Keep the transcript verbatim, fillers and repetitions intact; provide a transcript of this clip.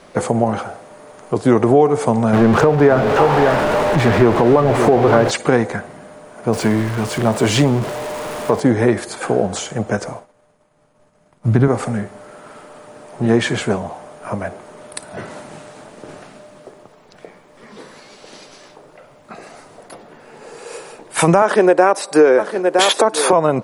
En vanmorgen wilt u door de woorden van Wim Gandia, die zich hier ook al lang op voorbereid spreken, wilt u, wilt u laten zien wat u heeft voor ons in petto. Dat bidden we van u. Om Jezus wil. Amen. Vandaag inderdaad de start van een